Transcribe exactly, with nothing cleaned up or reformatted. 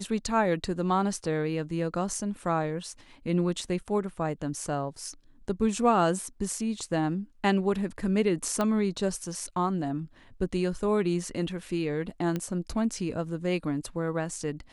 retired to the monastery of the Augustin friars, in which they fortified themselves. The bourgeois besieged them and would have committed summary justice on them, but the authorities interfered, and some twenty of the vagrants were arrested